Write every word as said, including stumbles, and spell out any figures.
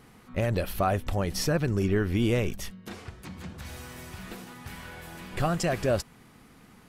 and a five point seven liter V eight. Contact us